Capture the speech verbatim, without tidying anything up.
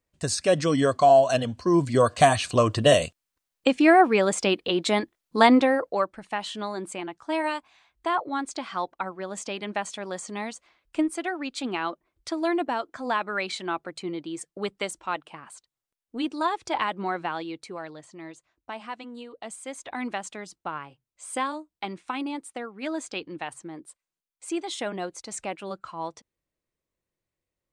to schedule your call and improve your cash flow today. If you're a real estate agent, lender, or professional in Santa Clara that wants to help our real estate investor listeners, consider reaching out to learn about collaboration opportunities with this podcast. We'd love to add more value to our listeners by having you assist our investors buy, sell, and finance their real estate investments. See the show notes to schedule a call to